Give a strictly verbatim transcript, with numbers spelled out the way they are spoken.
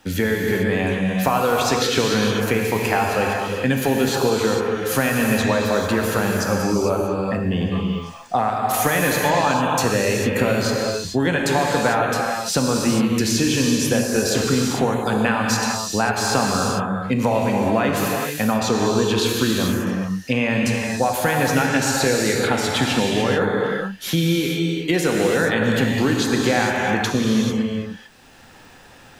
Very good man, father of six children, faithful Catholic, and in full disclosure, Fran and his wife are dear friends of Lula and me. Uh, Fran is on today because we're going to talk about some of the decisions that the Supreme Court announced last summer involving life and also religious freedom. And while Fran is not necessarily a constitutional lawyer, he is a lawyer and he can bridge the gap between